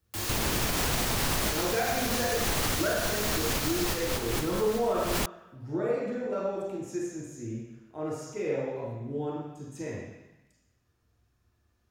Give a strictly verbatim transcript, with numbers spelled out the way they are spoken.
Now, with that being said, let's take the three takeaways. Number one, grade your level of consistency on a scale of one to ten.